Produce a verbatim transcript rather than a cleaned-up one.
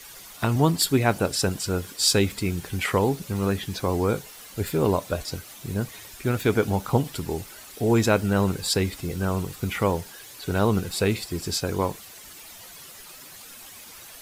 And once we have that sense of safety and control in relation to our work, we feel a lot better. You know, if you want to feel a bit more comfortable, always add an element of safety and an element of control. So an element of safety is to say, well,